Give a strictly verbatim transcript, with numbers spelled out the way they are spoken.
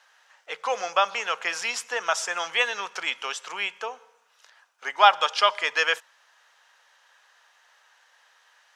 È come un bambino che esiste, ma se non viene nutrito o istruito riguardo a ciò che deve fare,